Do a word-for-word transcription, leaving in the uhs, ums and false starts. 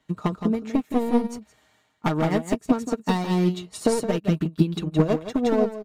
and complementary foods around six months of age so that they can begin to work towards